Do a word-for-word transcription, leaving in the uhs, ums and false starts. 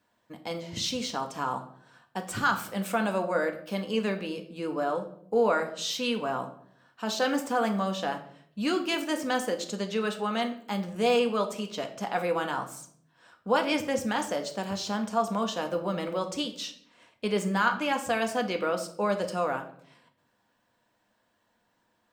and she shall tell. A taf in front of a word can either be you will or she will. Hashem is telling Moshe, you give this message to the Jewish woman and they will teach it to everyone else. What is this message that Hashem tells Moshe the woman will teach? It is not the Aseres HaDibros or the Torah.